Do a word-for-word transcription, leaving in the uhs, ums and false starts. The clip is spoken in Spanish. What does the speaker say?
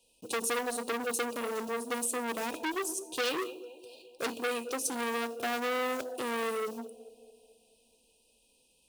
Entonces nosotros nos encargamos de asegurarnos que el proyecto se lleve a cabo eh,